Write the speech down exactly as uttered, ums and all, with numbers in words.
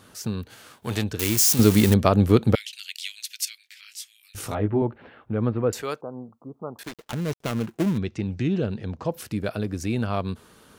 und in Dresden sowie in den baden-württembergischen Regierungsbezirken Karlsruhe und Freiburg. Und wenn man sowas hört, dann geht man natürlich anders damit um, mit den Bildern im Kopf, die wir alle gesehen haben.